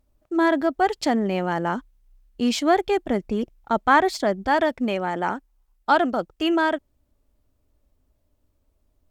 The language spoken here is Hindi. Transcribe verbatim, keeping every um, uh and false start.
मार्ग पर चलने वाला, ईश्वर के प्रति अपार श्रद्धा रखने वाला और भक्ति मार्ग